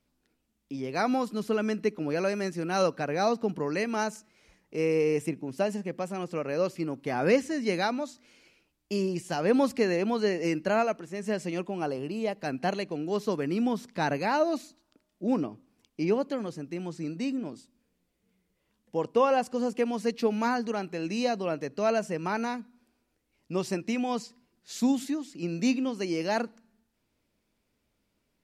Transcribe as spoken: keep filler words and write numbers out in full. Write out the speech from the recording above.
Y llegamos no solamente, como ya lo había mencionado, cargados con problemas, eh, circunstancias que pasan a nuestro alrededor, sino que a veces llegamos y sabemos que debemos de entrar a la presencia del Señor con alegría, cantarle con gozo. Venimos cargados, uno, y otro nos sentimos indignos por todas las cosas que hemos hecho mal durante el día, durante toda la semana. Nos sentimos sucios, indignos de llegar